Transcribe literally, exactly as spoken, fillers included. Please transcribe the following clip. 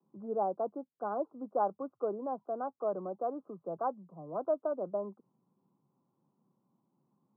गिरायकाची कांयच विचारपूस करिनासतना कर्मचारी सुसेगाद भोंवत आसतात हे बँकेत.